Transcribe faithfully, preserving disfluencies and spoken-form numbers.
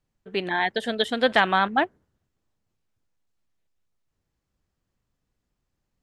পারবি না, এত সুন্দর সুন্দর জামা আমার।